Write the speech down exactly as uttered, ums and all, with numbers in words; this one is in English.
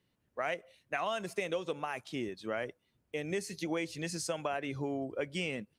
right? Now, I understand those are my kids, right? In this situation, this is somebody who, again,